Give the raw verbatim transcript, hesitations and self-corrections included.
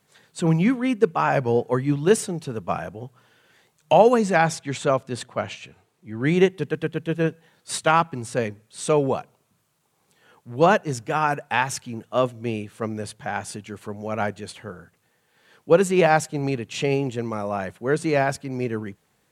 So when you read the Bible or you listen to the Bible, always ask yourself this question. You read it, da, da, da, da, da, stop and say, so what? What is God asking of me from this passage or from what I just heard? What is he asking me to change in my life? Where is he asking me to repent?